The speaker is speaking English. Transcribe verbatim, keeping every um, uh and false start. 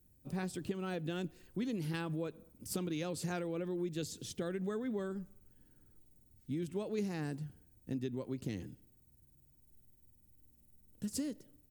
Pastor Kim and I have done, we didn't have what somebody else had or whatever. We just started where we were, used what we had, and did what we can. That's it.